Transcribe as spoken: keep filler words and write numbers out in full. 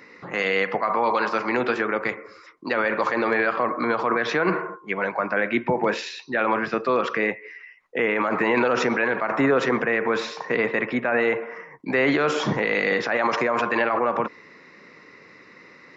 Eh, poco a poco con estos minutos yo creo que ya voy a ir cogiendo mi mejor, mi mejor versión. Y bueno, en cuanto al equipo, pues ya lo hemos visto todos, que eh, manteniéndonos siempre en el partido, siempre pues eh, cerquita de, de ellos, eh, sabíamos que íbamos a tener alguna oportunidad